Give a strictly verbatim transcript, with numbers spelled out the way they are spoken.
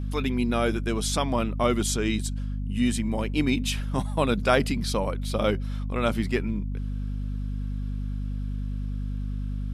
letting me know that there was someone overseas using my image on a dating site. So I don't know if he's getting